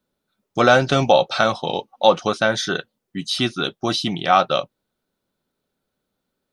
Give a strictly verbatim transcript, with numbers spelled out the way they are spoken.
勃兰登堡藩侯奥托三世与妻子波希米亚的